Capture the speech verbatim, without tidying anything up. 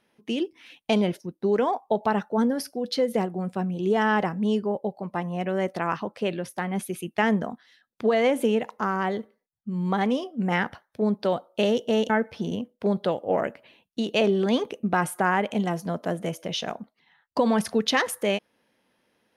útil en el futuro o para cuando escuches de algún familiar, amigo o compañero de trabajo que lo está necesitando. Puedes ir al money map punto a a r p punto org y el link va a estar en las notas de este show. Como escuchaste,